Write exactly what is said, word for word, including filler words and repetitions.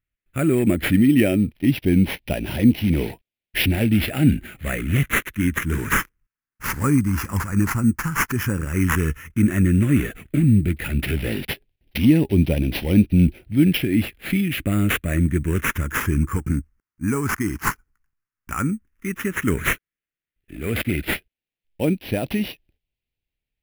Hallo Maximilian, ich bin's, dein Heimkino. Schnall dich an, weil jetzt geht's los. Freu dich auf eine fantastische Reise in eine neue, unbekannte Welt. Dir und deinen Freunden wünsche ich viel Spaß beim Geburtstagsfilm gucken. Los geht's. Dann geht's jetzt los. Los geht's. Und fertig?